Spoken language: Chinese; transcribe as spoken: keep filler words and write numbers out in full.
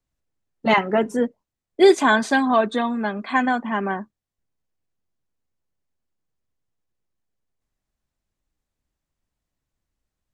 两个字，日常生活中能看到它吗？